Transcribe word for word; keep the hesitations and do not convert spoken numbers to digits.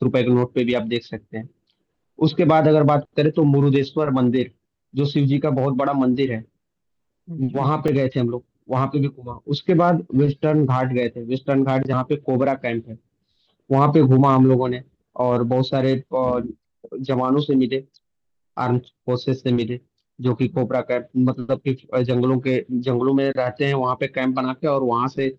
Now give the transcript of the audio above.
रुपए के नोट पे भी आप देख सकते हैं। उसके बाद अगर बात करें तो मुरुदेश्वर मंदिर, जो शिव जी का बहुत बड़ा मंदिर है, अच्छा। वहां पे गए थे हम लोग, वहां पे भी घूमा। उसके बाद वेस्टर्न घाट गए थे, वेस्टर्न घाट जहाँ पे कोबरा कैंप है, वहां पे घूमा हम लोगों ने। और बहुत सारे अ, जवानों से मिले, आर्म फोर्सेस से मिले, जो कि कोबरा कैंप मतलब कि जंगलों के जंगलों में रहते हैं, वहां पे कैंप बना के और वहां से